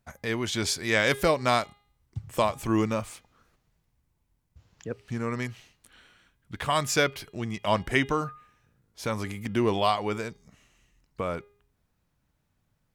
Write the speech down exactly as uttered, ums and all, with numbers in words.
it was just, yeah, it felt not thought through enough. Yep. You know what I mean? The concept, when you, on paper, sounds like you could do a lot with it, but